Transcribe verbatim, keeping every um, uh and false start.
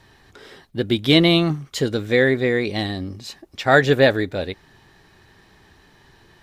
The beginning to the very, very end. In charge of everybody.